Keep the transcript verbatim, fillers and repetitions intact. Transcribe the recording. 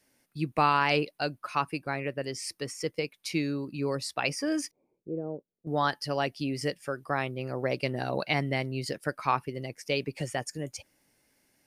you buy a coffee grinder that is specific to your spices. You don't want to like use it for grinding oregano and then use it for coffee the next day, because that's going to take